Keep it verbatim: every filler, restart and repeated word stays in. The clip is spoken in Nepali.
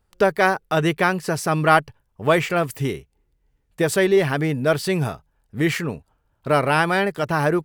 गुप्तका अधिकांश सम्राट वैष्णव थिए, त्यसैले हामी नरसिंह, विष्णु र रामायण कथाहरू